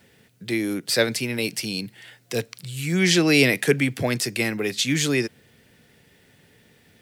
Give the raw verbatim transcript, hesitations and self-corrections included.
do seventeen and eighteen. The usually, and it could be points again, but it's usually